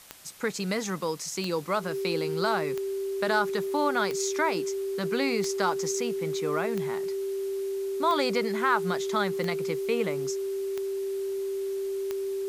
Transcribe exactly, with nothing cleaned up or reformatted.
It's pretty miserable to see your brother feeling low, but after four nights straight, the blues start to seep into your own head. Molly didn't have much time for negative feelings.